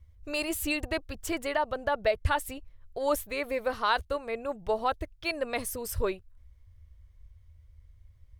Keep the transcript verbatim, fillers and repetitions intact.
ਮੇਰੀ ਸੀਟ ਦੇ ਪਿੱਛੇ ਜਿਹੜਾ ਬੰਦਾ ਬੈਠਾ ਸੀ ਉਸ ਦੇ ਵਿਵਹਾਰ ਤੋਂ ਮੈਨੂੰ ਬਹੁਤ ਘਿਣ ਮਹਿਸੂਸ ਹੋਈ।